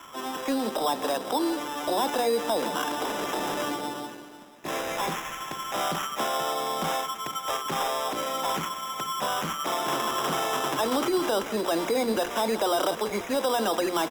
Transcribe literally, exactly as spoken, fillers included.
un quatre punt quatre F M. Amb motiu del cinquantè aniversari de la reposició de la nova imatge